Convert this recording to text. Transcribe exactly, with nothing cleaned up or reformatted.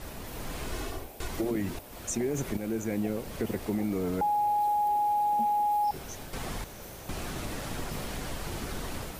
Uy, si vienes a finales de año, te recomiendo de ver.